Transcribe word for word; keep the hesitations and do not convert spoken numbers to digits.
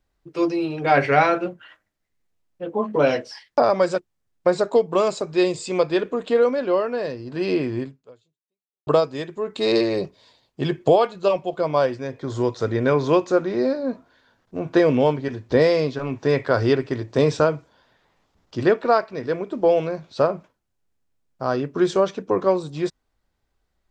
todo engajado. É complexo. Ah, mas a, mas a cobrança de, em cima dele porque ele é o melhor, né? Ele, ele a gente cobrar dele porque ele pode dar um pouco a mais, né, que os outros ali, né? Os outros ali é, não tem o nome que ele tem, já não tem a carreira que ele tem, sabe? Que ele é o craque, né? Ele é muito bom, né? Sabe? Aí por isso eu acho que por causa disso.